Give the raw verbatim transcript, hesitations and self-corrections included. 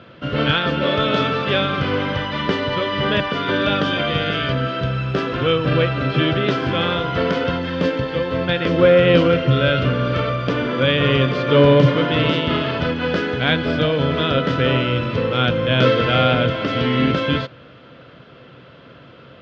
When I was young, so many lovely games were waiting to be sung. So many wayward pleasures lay in store for me, and so much pain my dazzled eyes used to see.